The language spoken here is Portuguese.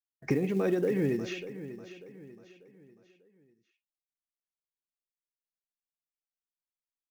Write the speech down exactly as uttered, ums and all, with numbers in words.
Grande maioria das vezes.